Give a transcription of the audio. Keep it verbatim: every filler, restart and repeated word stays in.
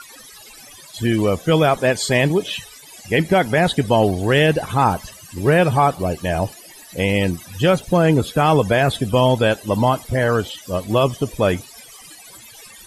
to uh, fill out that sandwich. Gamecock basketball red hot, red hot right now, and just playing a style of basketball that Lamont Paris uh, loves to play.